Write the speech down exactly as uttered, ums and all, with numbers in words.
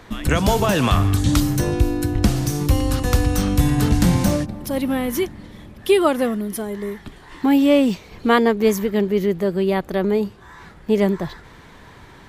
र मोबाइलमा। सरी मायाजी, के गर्दै हुनुहुन्छ अहिले? म यही मानव बेचबिखन विरुद्धको यात्रामै निरन्तर।